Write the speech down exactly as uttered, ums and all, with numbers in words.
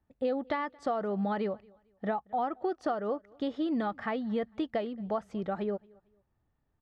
एउटा चरो मर्यो र अर्को चरो केही नखाई यत्तिकै बसिरह्यो।